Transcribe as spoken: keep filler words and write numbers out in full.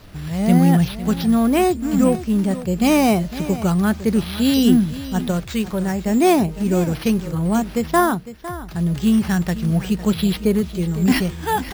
でも今引っ越しのね、うん、料金だってねすごく上がってるし、うん、あとはついこの間ねいろいろ選挙が終わってさ、あの議員さんたちもお引っ越ししてるっていうのを見て